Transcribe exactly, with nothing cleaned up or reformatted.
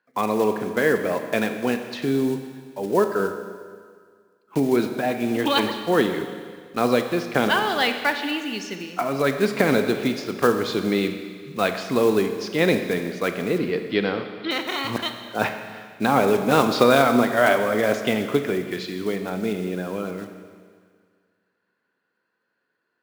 on a little conveyor belt, and it went to a worker who was bagging your what? things for you. And I was like, this kind of... Oh, like Fresh and Easy used to be. I was like, this kind of defeats the purpose of me, like, slowly scanning things like an idiot, you know? I, now I look dumb, so that I'm like, all right, well, I gotta scan quickly because she's waiting on me, you know, whatever.